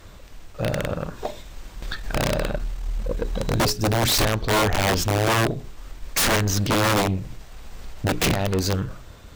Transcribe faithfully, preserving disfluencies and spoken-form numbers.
uh, uh, this the new sampler has no transgating mechanism